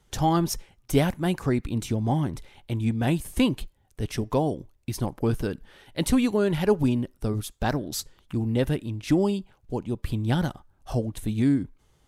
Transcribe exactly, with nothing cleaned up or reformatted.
times doubt may creep into your mind, and you may think that your goal is not worth it. Until you learn how to win those battles, you'll never enjoy what your piñata holds for you.